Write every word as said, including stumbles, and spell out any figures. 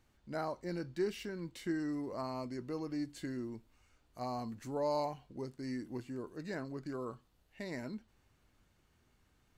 Now, in addition to uh, the ability to um, draw with the with your again with your hand,